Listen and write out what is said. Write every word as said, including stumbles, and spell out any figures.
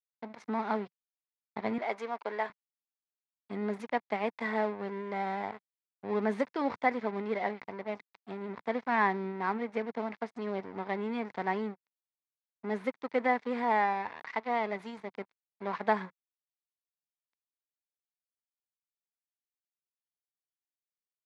باحب أسمعه أوي، الأغاني القديمة كلّها، المزيكا بتاعتها وال ومزيكته مختلفة منير أوي خلّي بالك، يعني مختلفة عن عمرو دياب وتامر حسني والمغنيين اللي طالعين، مزيكته كده فيها حاجة لذيذة كده لوحدها.